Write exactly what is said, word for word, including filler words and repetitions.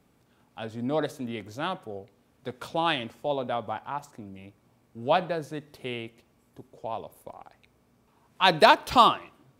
As you notice in the example, the client followed up by asking me, what does it take to qualify? At that time,